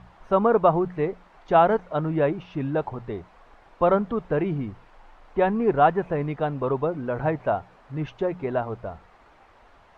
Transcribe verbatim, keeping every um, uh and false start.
समरबाहूचे चारच अनुयायी शिल्लक होते, परंतु तरीही त्यांनी राजसैनिकांबरोबर लढायचा निश्चय केला होता.